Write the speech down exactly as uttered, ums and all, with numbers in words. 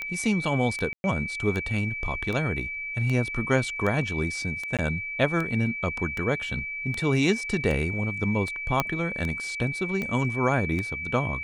He seems almost at once to have attained popularity, and he has progressed gradually since then, ever in an upward direction, until he is today one of the most popular and extensively owned varieties of the dog.